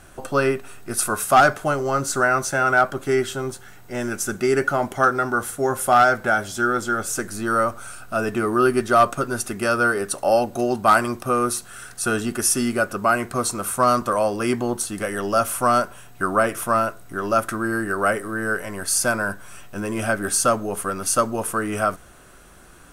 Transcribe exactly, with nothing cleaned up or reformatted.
plate. It's for five point one surround sound applications, and it's the Datacom part number four five dash zero zero six zero. Uh, they do a really good job putting this together. It's all gold binding posts. So as you can see, you got the binding posts in the front. They're all labeled. So you got your left front, your right front, your left rear, your right rear, and your center. And then you have your subwoofer. In the subwoofer, you have